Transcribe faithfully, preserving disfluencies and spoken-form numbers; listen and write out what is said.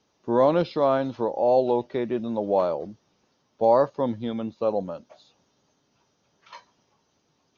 Purana shrines were all located in the wild, far from human settlements.